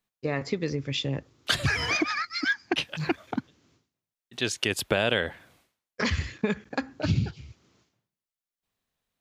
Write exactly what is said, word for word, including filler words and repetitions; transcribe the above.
Yeah, too busy for shit. It just gets better.